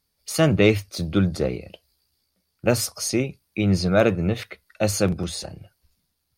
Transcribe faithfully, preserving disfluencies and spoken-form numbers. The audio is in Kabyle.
Sanda ay tetteddu Lezzayer? D asteqsi ay nezmer ad d-nefk ass-a n wussan.